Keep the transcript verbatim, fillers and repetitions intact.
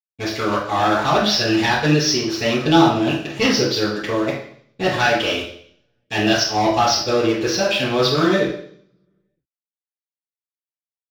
Mister R. Hodgson happened to see the same phenomenon at his observatory at Highgate, and thus all possibility of deception was removed.